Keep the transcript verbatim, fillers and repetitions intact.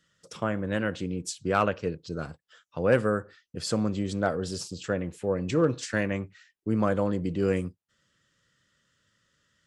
time and energy needs to be allocated to that. However, if someone's using that resistance training for endurance training, we might only be doing